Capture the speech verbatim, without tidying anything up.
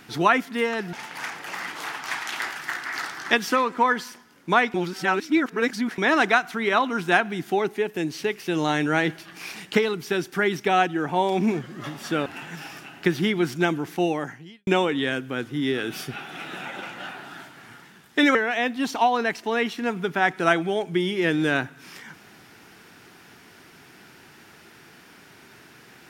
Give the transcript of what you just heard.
His wife did. And so, of course, Mike moves down here. Man, I got three elders. That would be fourth, fifth, and sixth in line, right? Caleb says, praise God, you're home. So, because he was number four. He didn't know it yet, but he is. Anyway, and just all an explanation of the fact that I won't be in... Uh,